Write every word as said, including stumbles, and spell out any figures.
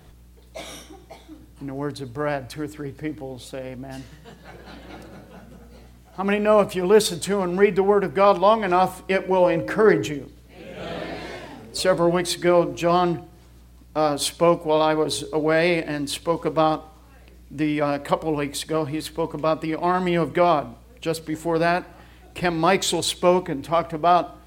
In the words of Brad, two or three people say amen. How many know if you listen to and read the Word of God long enough, it will encourage you? Amen. Several weeks ago, John uh, spoke while I was away and spoke about the, uh, a couple of weeks ago, he spoke about the army of God. Just before that, Ken Mikesell spoke and talked about